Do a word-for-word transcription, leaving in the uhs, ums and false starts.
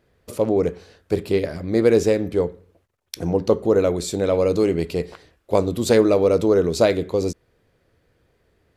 a favore, perché a me per esempio è molto a cuore la questione lavoratori, perché quando tu sei un lavoratore lo sai che cosa